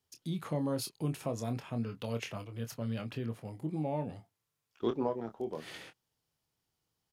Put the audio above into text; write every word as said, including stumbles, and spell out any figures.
E-Commerce und Versandhandel Deutschland und jetzt bei mir am Telefon. Guten Morgen. Guten Morgen, Herr Kober.